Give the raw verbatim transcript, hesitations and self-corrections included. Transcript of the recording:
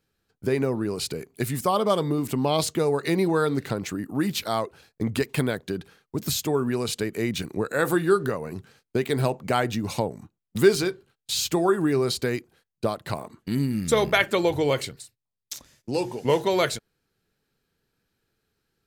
They know real estate. If you've thought about a move to Moscow or anywhere in the country, reach out and get connected with the Story Real Estate agent. Wherever you're going, they can help guide you home. Visit story real estate dot com. Mm. So back to local elections. Local. Local elections.